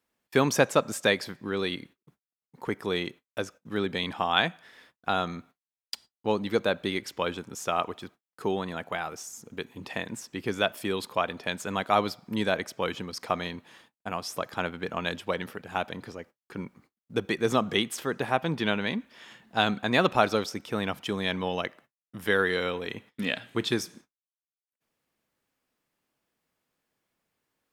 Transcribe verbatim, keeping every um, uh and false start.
film sets up the stakes really quickly as really being high. Um, well, you've got that big explosion at the start, which is cool, and you're like, wow, this is a bit intense, because that feels quite intense. And like I was knew that explosion was coming, and I was like kind of a bit on edge waiting for it to happen, because I couldn't the beat there's not beats for it to happen. Do you know what I mean? Um, and the other part is obviously killing off Julianne Moore like very early. Yeah, which is